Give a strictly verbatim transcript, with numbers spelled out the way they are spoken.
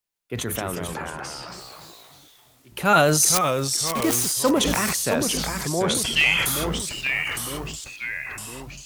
Get your Founders Pass. Because, because, because you get so much access, so much access to more stuff.